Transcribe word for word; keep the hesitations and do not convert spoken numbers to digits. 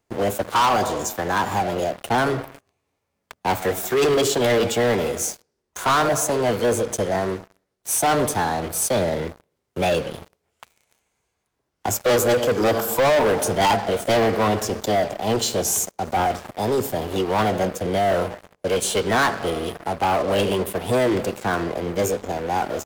with apologies for not having yet come, after three missionary journeys, promising a visit to them sometime soon, maybe. I suppose they could look forward to that, but if they were going to get anxious about anything, he wanted them to know that it should not be about waiting for him to come and visit them. That was